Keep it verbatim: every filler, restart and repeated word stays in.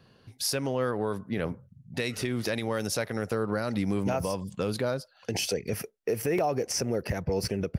similar, or, you know, day two anywhere in the second or third round? Do you move them That's above those guys? Interesting. If if they all get similar capital, it's going to